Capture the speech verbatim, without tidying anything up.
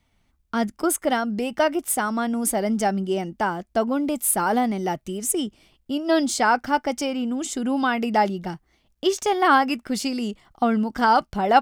ಅದ್ಕೋಸ್ಕರ ಬೇಕಾಗಿದ್ ಸಾಮಾನು ಸರಂಜಾಮಿಗೆ ಅಂತ ತಗೊಂಡಿದ್ ಸಾಲನೆಲ್ಲ ತೀರ್ಸಿ ಇನ್ನೊಂದ್ ಶಾಖಾ ಕಚೇರಿನೂ ಶುರು ಮಾಡಿದಾಳೀಗ. ಇಷ್ಟೆಲ್ಲ ಆಗಿದ್ ಖುಷಿಲಿ ಅವ್ಳ್ ಮುಖ ಫಳ